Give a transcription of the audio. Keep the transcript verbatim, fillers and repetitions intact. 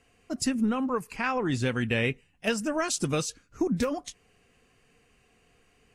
relative number of calories every day as the rest of us who don't